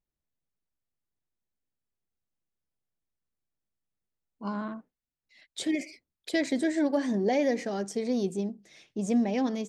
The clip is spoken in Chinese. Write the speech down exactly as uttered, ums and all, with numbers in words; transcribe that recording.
啊，确实确实就是如果很累的时候，其实已经已经没有那